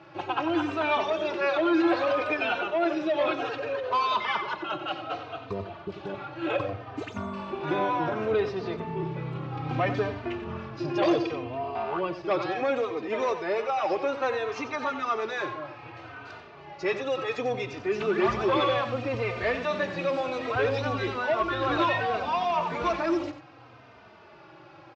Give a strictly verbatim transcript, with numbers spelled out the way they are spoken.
먹어주세요. 먹어주세요. 먹어주세요. 먹어주세요. 아. 눈물의 시식. 맛있어요? 진짜 맛있어. 와, 맛있어. 야, 정말 좋은 거지. 이거 내가 어떤 스타일이냐면 쉽게 설명하면은 제주도 돼지고기지. 제주도 돼지고기. 흑돼지. 맨젓에 찍어 먹는 그 돼지고기. 어, 그거 그거 달국지.